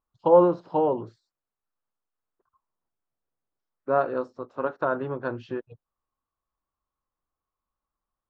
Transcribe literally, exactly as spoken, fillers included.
خالص خالص. لا يا اسطى اتفرجت عليه ما كانش.